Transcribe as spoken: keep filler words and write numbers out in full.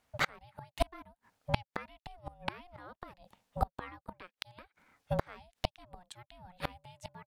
ଭାରି ହୋଇଥିବାରୁ ବେପାରୀଟି ମୁଣ୍ଡାଇ ନ ପାରି ଗୋପାଳକୁ ଡାକିଲା, ଭାଇ ଟିକେ ବୋଝଟି ଓହ୍ଲାଇ ଦେଇଯିବ